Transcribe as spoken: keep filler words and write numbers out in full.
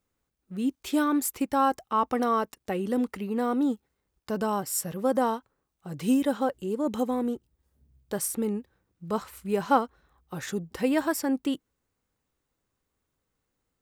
वीथ्यां स्थितात् आपणात् तैलं क्रीणामि तदा सर्वदा अधीरः एव भवामि, तस्मिन् बह्व्यः अशुद्धयः सन्ति।